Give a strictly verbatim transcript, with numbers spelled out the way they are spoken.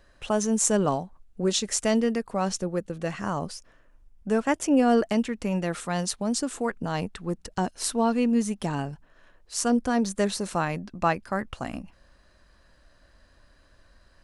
pleasant salon, which extended across the width of the house, the Ratignolles entertained their friends once a fortnight with a soirée musicale, sometimes diversified by card playing.